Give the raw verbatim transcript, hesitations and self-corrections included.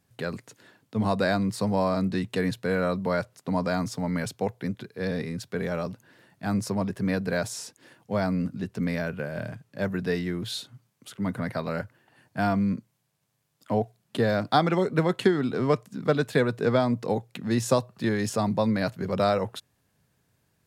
enkelt. De hade en som var en dykarinspirerad boett. De hade en som var mer sportinspirerad. En som var lite mer dress. Och en lite mer eh, everyday use, skulle man kunna kalla det. Um, och eh, men det, var, det var kul. Det var ett väldigt trevligt event. Och vi satt ju i samband med att vi var där också